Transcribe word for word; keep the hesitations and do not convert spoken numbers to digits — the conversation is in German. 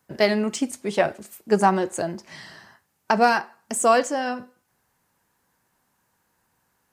deine Notizbücher gesammelt sind. Aber es sollte